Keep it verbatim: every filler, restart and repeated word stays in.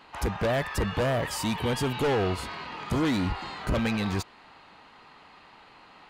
to back-to-back sequence of goals, three coming in just